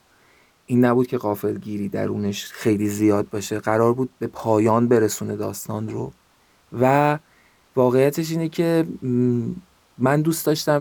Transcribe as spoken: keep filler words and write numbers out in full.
این نبود که غافلگیری درونش خیلی زیاد باشه، قرار بود به پایان برسونه داستان رو. و واقعیتش اینه که من دوست داشتم